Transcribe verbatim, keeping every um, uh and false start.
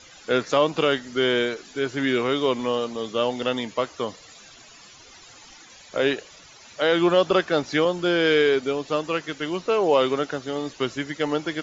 El soundtrack de, de ese videojuego no, nos da un gran impacto. ¿Hay, ¿hay alguna otra canción de, de un soundtrack que te gusta o alguna canción específicamente que